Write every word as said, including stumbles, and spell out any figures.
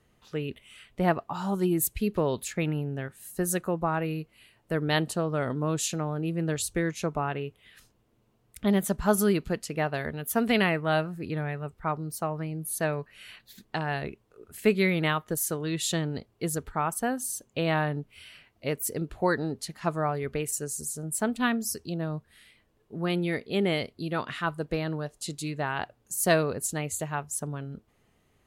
complete. They have all these people training their physical body, their mental, their emotional, and even their spiritual body. And it's a puzzle you put together. And it's something I love. You know, I love problem solving. So uh, figuring out the solution is a process, and it's important to cover all your bases. And sometimes, you know, when you're in it, you don't have the bandwidth to do that. So it's nice to have someone